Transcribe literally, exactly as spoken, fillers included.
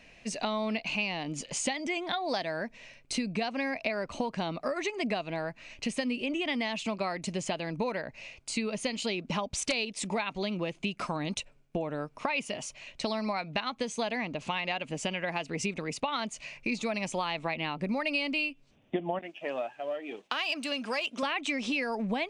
his own hands, sending a letter to Governor Eric Holcomb, urging the governor to send the Indiana National Guard to the southern border to essentially help states grappling with the current border crisis. To learn more about this letter and to find out if the senator has received a response, he's joining us live right now. Good morning, Andy. Good morning, Kayla. How are you? I am doing great. Glad you're here. When